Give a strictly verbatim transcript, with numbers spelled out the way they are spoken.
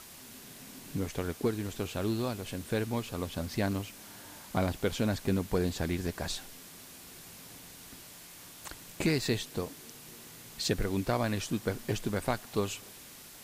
Nuestro recuerdo y nuestro saludo a los enfermos, a los ancianos, a las personas que no pueden salir de casa. ¿Qué es esto?, se preguntaban estupefactos